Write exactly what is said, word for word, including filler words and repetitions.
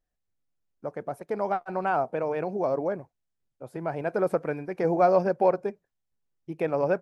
Lo que pasa es que no ganó nada, pero era un jugador bueno. Entonces imagínate lo sorprendente que es jugar dos deportes y que en los dos